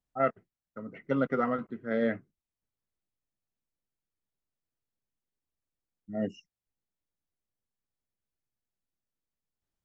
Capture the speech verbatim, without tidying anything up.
عارف. طب ما تحكي لنا كده عملت فيها ايه؟ ماشي.